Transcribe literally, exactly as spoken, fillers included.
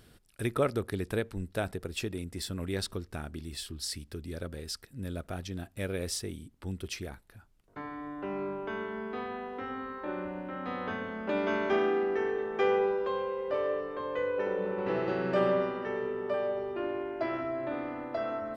Ricordo che le tre puntate precedenti sono riascoltabili sul sito di Arabesque nella pagina erre esse i punto ci acca.